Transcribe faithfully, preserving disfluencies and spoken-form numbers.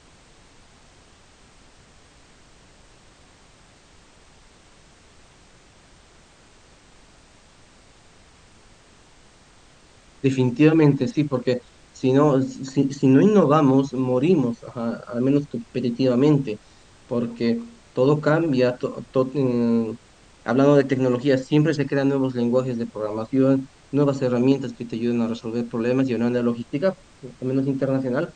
Definitivamente sí, porque si no, si, si no innovamos, morimos, ajá, al menos competitivamente, porque todo cambia, to- to- mm, hablando de tecnología, siempre se crean nuevos lenguajes de programación, nuevas herramientas que te ayudan a resolver problemas y hablando de logística, al menos internacional.